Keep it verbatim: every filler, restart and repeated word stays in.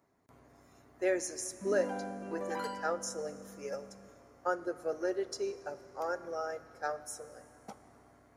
There's a split within the counseling field on the validity of online counseling.